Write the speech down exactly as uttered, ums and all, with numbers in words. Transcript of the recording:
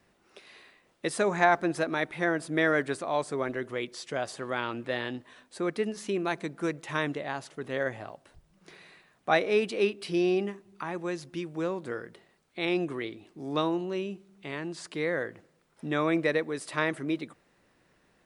It so happens that my parents' marriage was also under great stress around then, so it didn't seem like a good time to ask for their help. By age eighteen, I was bewildered, angry, lonely, and scared, knowing that it was time for me to